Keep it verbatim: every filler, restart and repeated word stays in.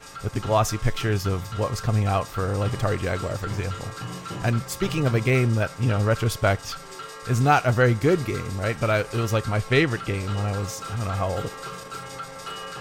with the glossy pictures of what was coming out for like Atari Jaguar, for example. And speaking of a game that, you know, in retrospect is not a very good game, right? But I, it was like my favorite game when I was, I don't know how old,